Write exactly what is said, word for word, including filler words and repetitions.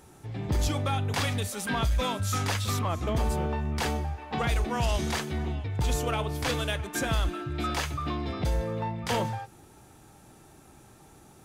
What you about to witness is my thoughts. Just my thoughts, man. Right or wrong, just what I was feeling at the time. Uh.